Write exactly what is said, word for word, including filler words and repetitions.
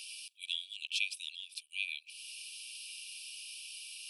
We don't want to chase them off the range.